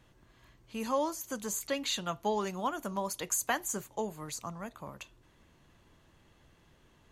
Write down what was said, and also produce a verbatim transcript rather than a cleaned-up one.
He holds the distinction of bowling one of the most expensive overs on record.